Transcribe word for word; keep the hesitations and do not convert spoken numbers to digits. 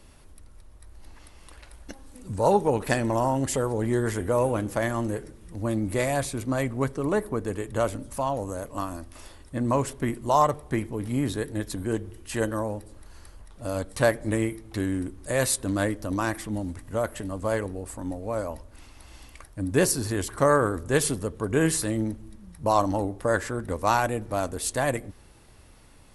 Vogel came along several years ago and found that when gas is made with the liquid that it doesn't follow that line. And most people, a lot of people use it, and it's a good general uh, technique to estimate the maximum production available from a well. And this is his curve. This is the producing bottom hole pressure divided by the static